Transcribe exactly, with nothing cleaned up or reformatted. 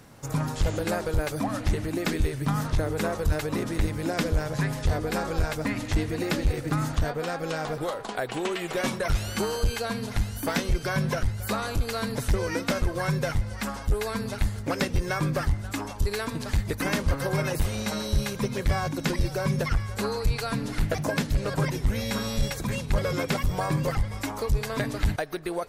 Shabba labba labba, shibby libby libby, shabba labba labba, libby libby labba labba, shabba labba labba, shibby libby libby, shabba labba labba. Work, I go Uganda, go Uganda, fine Uganda, fine Uganda. Flow look at Rwanda, Rwanda. One of the number, the number. The kind of when I see, take me back to Uganda, go Uganda. I come to nobody breathe, to be baller like Black Mamba. I got the work